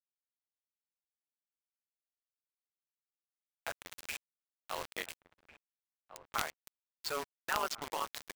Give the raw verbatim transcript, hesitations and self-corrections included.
Allocation. Alright, so now let's move on to the